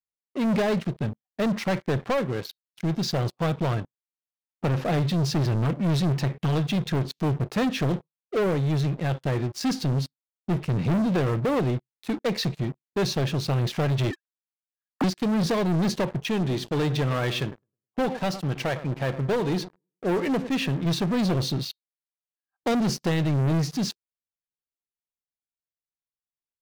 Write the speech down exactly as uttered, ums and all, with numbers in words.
Engage with them and track their progress through the sales pipeline. But if agencies are not using technology to its full potential or are using outdated systems, it can hinder their ability to execute their social selling strategy. This can result in missed opportunities for lead generation, poor customer tracking capabilities, or inefficient use of resources. Understanding these